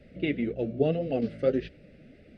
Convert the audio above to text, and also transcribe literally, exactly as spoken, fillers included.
give you a one-on-one photo